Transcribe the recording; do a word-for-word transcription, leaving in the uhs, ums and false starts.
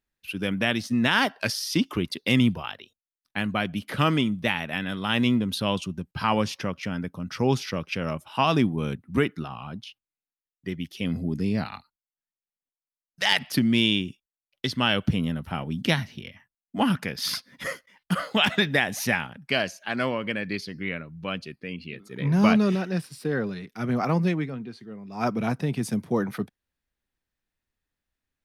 to them. That is not a secret to anybody. And by becoming that and aligning themselves with the power structure and the control structure of Hollywood writ large, they became who they are. That, to me, is my opinion of how we got here. Marcus, why did that sound? Gus, I know we're going to disagree on a bunch of things here today. No, but- no, not necessarily. I mean, I don't think we're going to disagree on a lot, but I think it's important for